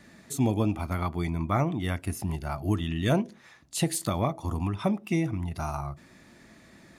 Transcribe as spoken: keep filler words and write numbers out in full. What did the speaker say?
수목원 바다가 보이는 방 예약했습니다. 올 일 년 책수다와 걸음을 함께 합니다.